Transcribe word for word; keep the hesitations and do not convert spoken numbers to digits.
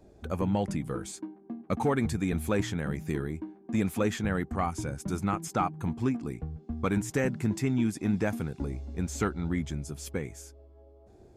of a multiverse. According to the inflationary theory, the inflationary process does not stop completely, but instead continues indefinitely in certain regions of space.